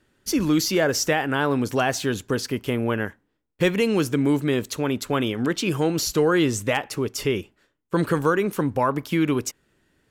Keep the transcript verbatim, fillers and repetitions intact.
See, Lucy out of Staten Island was last year's Brisket King winner. Pivoting was the movement of twenty twenty, and Richie Holmes' story is that to a T. From converting from barbecue to a